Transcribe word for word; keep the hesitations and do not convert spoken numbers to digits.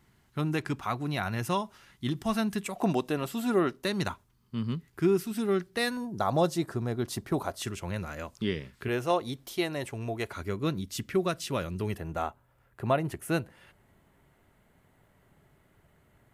그런데 그 바구니 안에서 일 퍼센트 조금 못 되는 수수료를 뗍니다. 음흠. 그 수수료를 뗀 나머지 금액을 지표 가치로 정해놔요. 예. 그래서 이티엔의 종목의 가격은 이 지표 가치와 연동이 된다. 그 말인즉슨